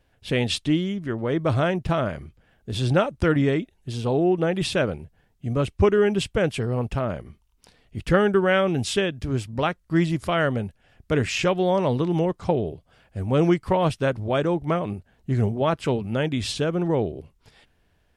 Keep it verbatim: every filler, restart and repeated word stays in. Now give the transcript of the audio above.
saying, Steve, you're way behind time. This is not thirty-eight. This is old ninety-seven. You must put her into Spencer on time. He turned around and said to his black, greasy fireman, better shovel on a little more coal, and when we cross that White Oak Mountain, you can watch old ninety-seven roll.